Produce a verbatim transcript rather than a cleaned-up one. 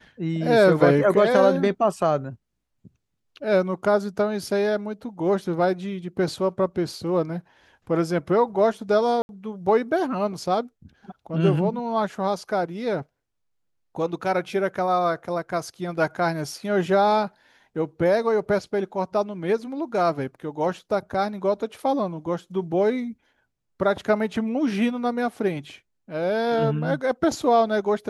Isso, É, eu gosto, velho, eu gosto de salada é, bem passada. é, no caso, então, isso aí é muito gosto, vai de, de pessoa para pessoa, né? Por exemplo, eu gosto dela do boi berrando, sabe? Quando eu vou Uhum. numa churrascaria, quando o cara tira aquela, aquela casquinha da carne assim, eu já eu pego e eu peço pra ele cortar no mesmo lugar, velho, porque eu gosto da carne, igual eu tô te falando, eu gosto do boi praticamente mugindo na minha frente. É, Uhum. é, é pessoal, né? Gosto